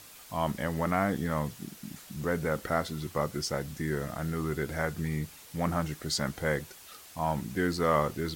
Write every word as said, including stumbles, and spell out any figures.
Um, and when I, you know, read that passage about this idea, I knew that it had me one hundred percent pegged. Um, there's a there's